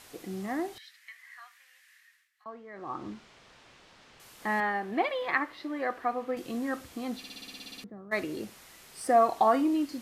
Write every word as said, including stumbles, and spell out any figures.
get nourished and healthy all year long. Uh, many actually are probably in your pantry already. So all you need to